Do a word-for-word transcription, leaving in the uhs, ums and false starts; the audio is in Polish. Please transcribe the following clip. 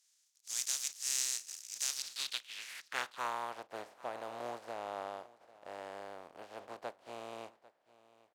No i Dawid, y, Dawid był taki, że spoko, że to jest fajna muza, y, że był taki